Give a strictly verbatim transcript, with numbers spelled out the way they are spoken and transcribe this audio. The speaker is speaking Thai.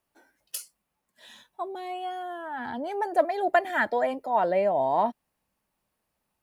ทำไมอะ นี่มันจะไม่รู้ปัญหาตัวเองก่อนเลยเหรอ?